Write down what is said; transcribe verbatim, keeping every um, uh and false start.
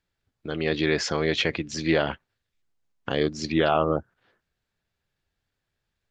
na minha direção e eu tinha que desviar. Aí eu desviava.